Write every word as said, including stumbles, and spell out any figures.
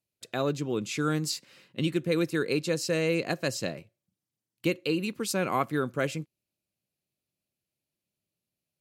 eligible insurance, and you could pay with your H S A, F S A. Get eighty percent off your impression